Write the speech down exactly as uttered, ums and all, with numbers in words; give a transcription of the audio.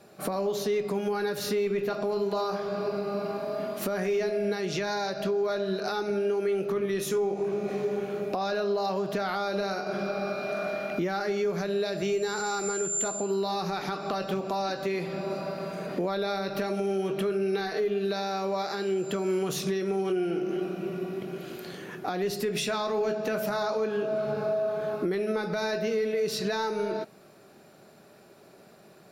فأوصيكم ونفسي بتقوى الله، فهي النجاة والأمن من كل سوء. قال الله تعالى: يا أيها الذين آمنوا اتقوا الله حق تقاته ولا تموتن إلا وأنتم مسلمون. الاستبشار والتفاؤل من مبادئ الإسلام.